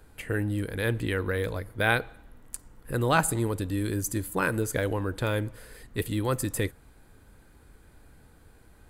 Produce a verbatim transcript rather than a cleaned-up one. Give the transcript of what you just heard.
turn you an empty array like that. And the last thing you want to do is to flatten this guy one more time. If you want to take